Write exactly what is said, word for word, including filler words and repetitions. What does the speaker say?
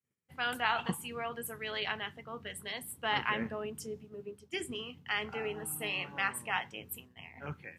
Found out that SeaWorld is a really unethical business, but okay. I'm going to be moving to Disney and doing the same mascot dancing there. Okay.